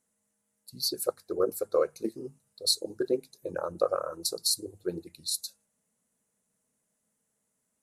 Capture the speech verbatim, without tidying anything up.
Diese Faktoren verdeutlichen, dass unbedingt ein anderer Ansatz notwendig ist.